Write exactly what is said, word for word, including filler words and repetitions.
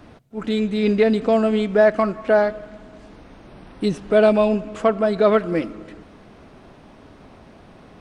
Putting the Indian economy back on track is paramount for my government.